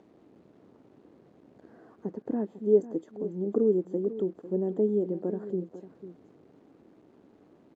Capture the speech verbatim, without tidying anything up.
Отправь весточку, не грузится youtube, вы надоели барахлить.